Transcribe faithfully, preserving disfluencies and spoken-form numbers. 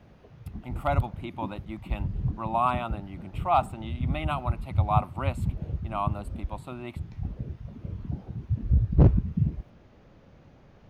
incredible people that you can rely on and you can trust, and you, you may not want to take a lot of risk, you know, on those people. So the